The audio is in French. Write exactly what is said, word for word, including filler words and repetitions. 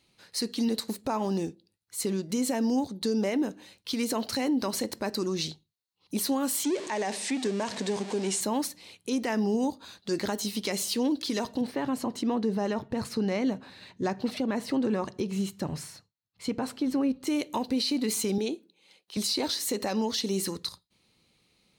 Ce qu'ils ne trouvent pas en eux, c'est le désamour d'eux-mêmes qui les entraîne dans cette pathologie. Ils sont ainsi à l'affût de marques de reconnaissance et d'amour, de gratification qui leur confèrent un sentiment de valeur personnelle, la confirmation de leur existence. C'est parce qu'ils ont été empêchés de s'aimer qu'ils cherchent cet amour chez les autres.